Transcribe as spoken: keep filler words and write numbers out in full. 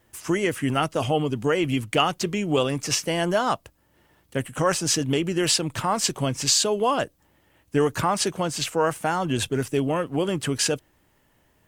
free, if you're not the home of the brave, you've got to be willing to stand up. Doctor Carson said maybe there's some consequences. So what? There were consequences for our founders, but if they weren't willing to accept